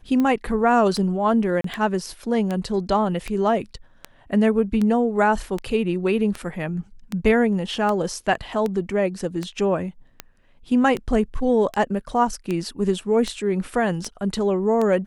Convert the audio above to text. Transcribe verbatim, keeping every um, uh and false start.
He might carouse and wander and have his fling until dawn if he liked, and there would be no wrathful Katy waiting for him, bearing the chalice that held the dregs of his joy. He might play pool at McCloskey's with his roistering friends until Aurora